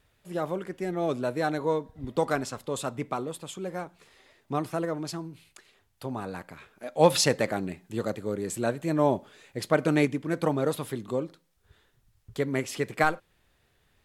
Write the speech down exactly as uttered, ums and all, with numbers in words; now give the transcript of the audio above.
Διαβόλου και τι εννοώ. Δηλαδή, αν εγώ μου το έκανες αυτό ως αντίπαλος, θα σου έλεγα, μάλλον θα έλεγα από μέσα μου, το μαλάκα. Ε, offset έκανε δύο κατηγορίες. Δηλαδή, τι εννοώ. Έχεις πάρει τον έι ντι που είναι τρομερό στο field goal και με σχετικά